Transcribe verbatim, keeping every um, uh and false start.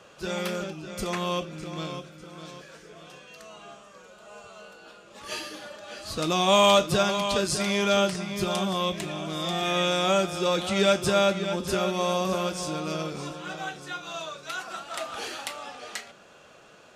تامة صلاة كثيرة تامة زاكية متواصلة